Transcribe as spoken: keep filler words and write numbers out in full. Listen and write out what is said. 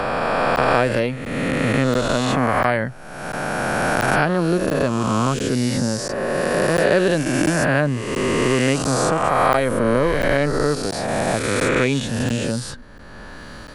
I think. Higher. I never looked at them with much uneasiness. Evidently, these men were making such a high for no purpose. Strange intentions.